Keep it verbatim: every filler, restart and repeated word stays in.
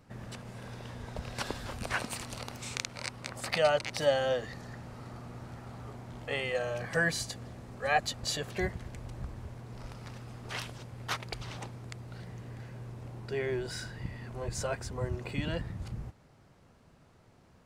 It's got uh, a uh, Hurst ratchet shifter. There's my Saxon Martin Cuda.